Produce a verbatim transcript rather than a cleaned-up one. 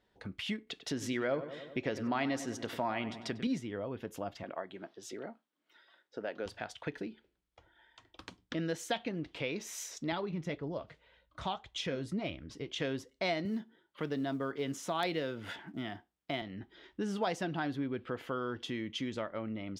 compute to zero because minus is defined to be zero if its left-hand argument is zero. So that goes past quickly. In the second case, now we can take a look. Coq chose names. It chose n for the number inside of eh, n. This is why sometimes we would prefer to choose our own names